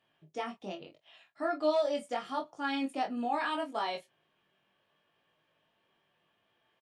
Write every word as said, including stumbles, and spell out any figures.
Decade. Her goal is to help clients get more out of life